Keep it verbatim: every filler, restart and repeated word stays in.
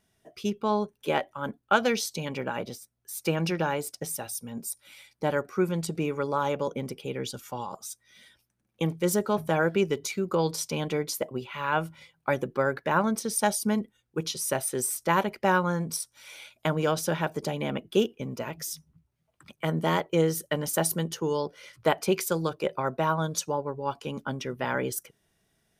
People get on other standardized, standardized assessments that are proven to be reliable indicators of falls. In physical therapy, the two gold standards that we have are the Berg Balance Assessment, which assesses static balance, and we also have the Dynamic Gait Index, and that is an assessment tool that takes a look at our balance while we're walking under various conditions.